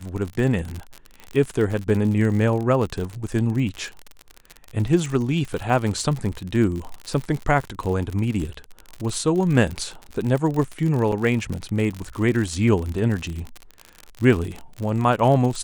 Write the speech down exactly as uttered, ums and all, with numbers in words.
would have been in if there had been a near male relative within reach. And his relief at having something to do, something practical and immediate, was so immense that never were funeral arrangements made with greater zeal and energy. Really, one might almost